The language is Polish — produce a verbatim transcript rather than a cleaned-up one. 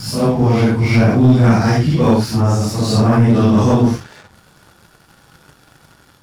Sokół rzekł, że ulga I P box ma zastosowanie do dochodów